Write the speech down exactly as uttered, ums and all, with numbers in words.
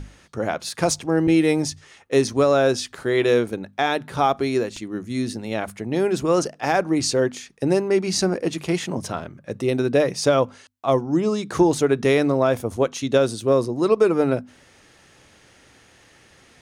perhaps customer meetings, as well as creative and ad copy that she reviews in the afternoon, as well as ad research, and then maybe some educational time at the end of the day. So a really cool sort of day in the life of what she does, as well as a little bit of an